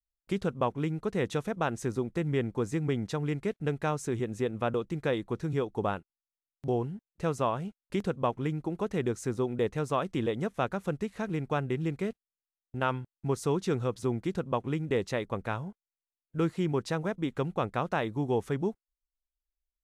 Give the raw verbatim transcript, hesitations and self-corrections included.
Kỹ thuật bọc link có thể cho phép bạn sử dụng tên miền của riêng mình trong liên kết, nâng cao sự hiện diện và độ tin cậy của thương hiệu của bạn. bốn. Theo dõi. Kỹ thuật bọc link cũng có thể được sử dụng để theo dõi tỷ lệ nhấp và các phân tích khác liên quan đến liên kết. năm. Một số trường hợp dùng kỹ thuật bọc link để chạy quảng cáo. Đôi khi một trang web bị cấm quảng cáo tại Google, Facebook.